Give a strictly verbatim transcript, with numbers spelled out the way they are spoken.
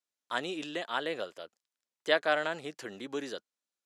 आनी इल्लें आलें घालतात. त्या कारणान ही थंडी बरी जाता.